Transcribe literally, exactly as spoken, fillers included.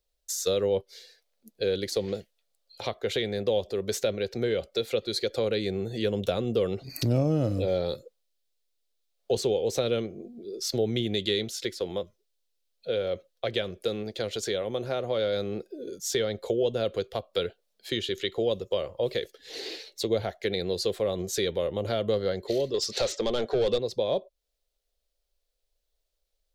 och eh, liksom hackar sig in i en dator och bestämmer ett möte för att du ska ta dig in genom den dörren. Ja, ja. Eh, och så. Och sen är det små minigames liksom. Eh, agenten kanske ser, ja men här har jag en, ser jag en kod här på ett papper. Fyrsiffrig kod bara, okej. Okay. Så går hackern in och så får han se bara, men här behöver jag en kod och så testar man den koden och så bara, ja.